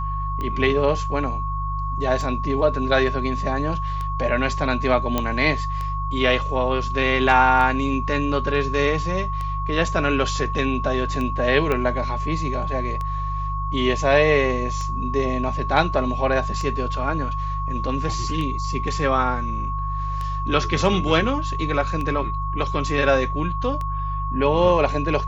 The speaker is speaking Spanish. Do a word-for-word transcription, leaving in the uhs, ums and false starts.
Y Play dos, bueno, ya es antigua, tendrá diez o quince años, pero no es tan antigua como una N E S. Y hay juegos de la Nintendo tres D S que ya están en los setenta y ochenta euros en la caja física, o sea que... Y esa es de no hace tanto, a lo mejor de hace siete, ocho años. Entonces sí, sí que se van... Los que son buenos y que la gente lo, los considera de culto, luego la gente los